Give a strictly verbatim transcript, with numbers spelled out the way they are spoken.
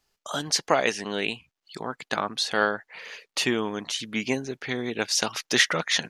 Unsurprisingly, York dumps her too and she begins a period of self-destruction.